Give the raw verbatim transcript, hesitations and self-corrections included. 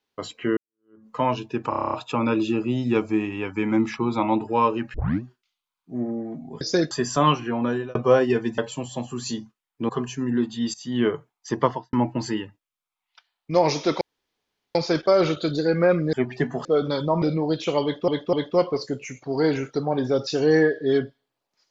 Parce que quand j'étais parti en Algérie, il y avait, il y avait même chose, un endroit réputé où Essaye. ces singes, et on allait là-bas, il y avait des actions sans souci. Donc, comme tu me le dis ici, euh, c'est pas forcément conseillé. Non, je te conseille pas, je te dirais même, n'aie Réputé pour pas une norme de nourriture avec toi, avec toi, avec toi, parce que tu pourrais justement les attirer et